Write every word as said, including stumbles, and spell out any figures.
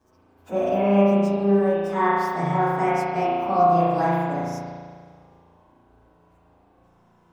The area continually tops the Halifax Bank Quality of Life list.